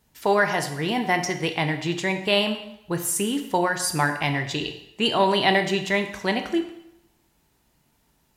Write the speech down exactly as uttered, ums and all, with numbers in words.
four has reinvented the energy drink game with C four Smart Energy, the only energy drink clinically